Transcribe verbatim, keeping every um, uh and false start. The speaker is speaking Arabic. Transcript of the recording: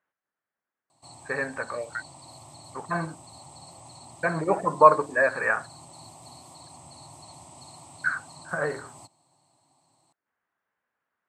فهمتك اه. وكان كان بيخرج برضه في الاخر يعني. ايوه.